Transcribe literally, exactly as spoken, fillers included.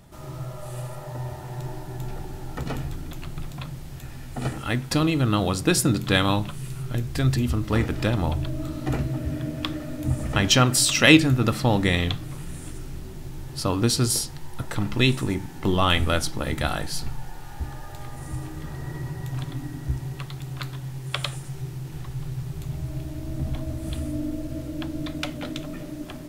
I don't even know, was this in the demo? I didn't even play the demo. I jumped straight into the full game. So this is a completely blind Let's Play, guys.